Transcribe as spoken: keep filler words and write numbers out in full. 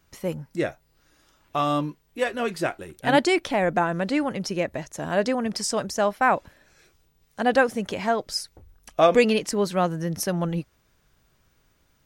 thing. Yeah. Um, yeah, no, exactly. And, and I do care about him. I do want him to get better. And I do want him to sort himself out. And I don't think it helps um, bringing it to us rather than someone who